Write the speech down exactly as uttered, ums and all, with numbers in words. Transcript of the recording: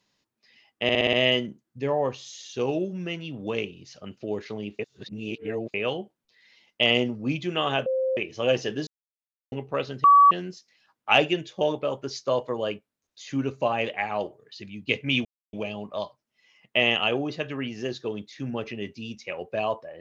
And there are so many ways, unfortunately, for the air fail, and we do not have space. Like I said, this is presentations. I can talk about this stuff for like two to five hours if you get me wound up. And I always have to resist going too much into detail about that.